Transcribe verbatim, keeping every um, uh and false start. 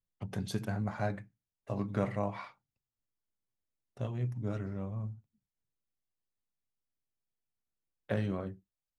انت نسيت اهم حاجة. طب الجراح. طبيب جراح. ايوه ايوه.